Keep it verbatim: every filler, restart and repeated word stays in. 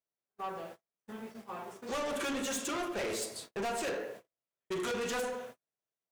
Harder. It's going to be too hard. Well, it could be just toothpaste, and that's it. It could be just